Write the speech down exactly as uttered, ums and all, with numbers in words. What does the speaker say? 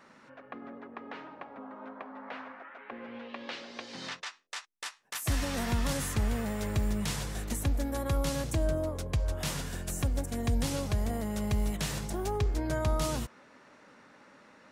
Something that I wanna say, there's something that I wanna do, something's getting in the way.